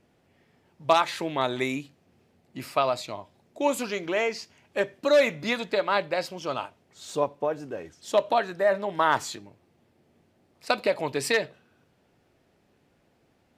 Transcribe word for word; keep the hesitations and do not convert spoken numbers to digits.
baixa uma lei e fala assim, ó, curso de inglês é proibido ter mais de dez funcionários. Só pode dez. Só pode dez no máximo. Sabe o que ia acontecer?